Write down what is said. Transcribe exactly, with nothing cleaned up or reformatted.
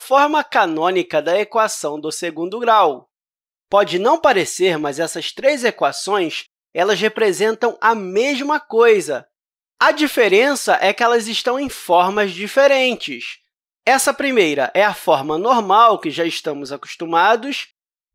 forma canônica da equação do segundo grau. Pode não parecer, mas essas três equações elas representam a mesma coisa. A diferença é que elas estão em formas diferentes. Essa primeira é a forma normal, que já estamos acostumados,